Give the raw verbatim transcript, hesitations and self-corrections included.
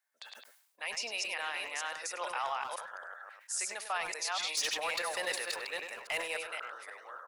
nineteen eighty-nine was a pivotal album for her, signifying this change more definitively than any of her earlier work.